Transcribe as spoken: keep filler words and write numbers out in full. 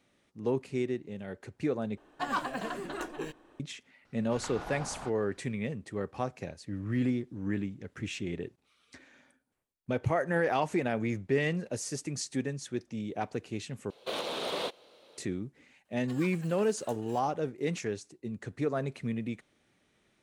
located in our Kapiolani page. And also, thanks for tuning in to our podcast. We really, really appreciate it. My partner, Alfie, and I, we've been assisting students with the application for two, and we've noticed a lot of interest in Kapiolani community